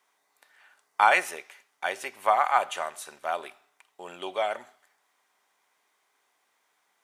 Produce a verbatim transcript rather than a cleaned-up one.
Isaac, Isaac va a Johnson Valley, un lugar